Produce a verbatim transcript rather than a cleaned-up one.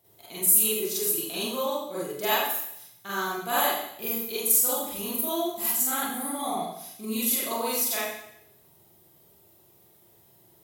and see if it's just the angle or the depth. Um, but if it's still painful, that's not normal. And you should always check